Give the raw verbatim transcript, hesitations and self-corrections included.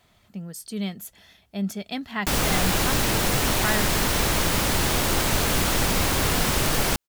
with students and to impact them prior to